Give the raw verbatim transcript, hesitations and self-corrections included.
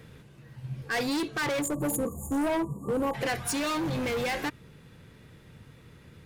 Allí parece que surgió una atracción inmediata